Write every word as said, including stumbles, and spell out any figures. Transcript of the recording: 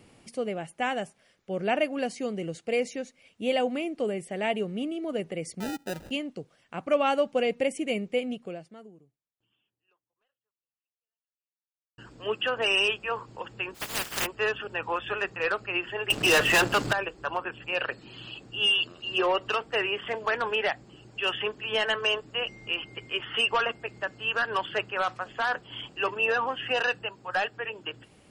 devastadas por la regulación de los precios y el aumento del salario mínimo de tres mil por ciento, aprobado por el presidente Nicolás Maduro. Muchos de ellos ostentan al frente de sus negocios letreros que dicen liquidación total, estamos de cierre, y, y otros te dicen, bueno, mira, yo simple y llanamente este, sigo a la expectativa, no sé qué va a pasar, lo mío es un cierre temporal pero indefinido.